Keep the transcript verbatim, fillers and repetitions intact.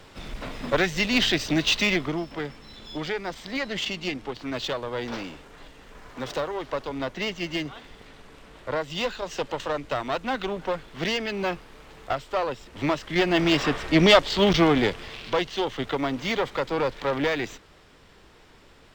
разделившись на четыре группы, уже на следующий день после начала войны, на второй, потом на третий день, разъехался по фронтам. Одна группа временно осталась в Москве на месяц, и мы обслуживали бойцов и командиров, которые отправлялись